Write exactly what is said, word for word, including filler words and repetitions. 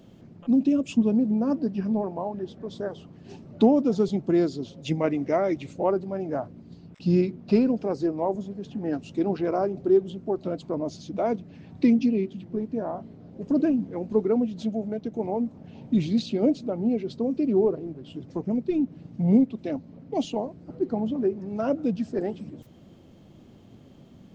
Não tem absolutamente nada de anormal nesse processo. Todas as empresas de Maringá e de fora de Maringá que queiram trazer novos investimentos, queiram gerar empregos importantes para a nossa cidade, têm direito de pleitear o Prodem. É um programa de desenvolvimento econômico, existe antes da minha gestão anterior ainda. Esse programa tem muito tempo. Nós só aplicamos a lei, nada diferente disso.